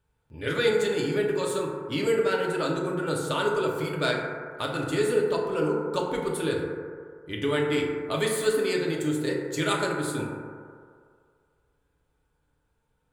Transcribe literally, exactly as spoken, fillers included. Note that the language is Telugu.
నిర్వహించిన ఈవెంట్ కోసం ఈవెంట్ మేనేజర్ అందుకుంటున్న సానుకూల ఫీడ్బ్యాక్ అతను చేసిన తప్పులను కప్పిపుచ్చలేదు. ఇటువంటి అవిశ్వసనీయతని చూస్తే చిరాకనిపిస్తుంది.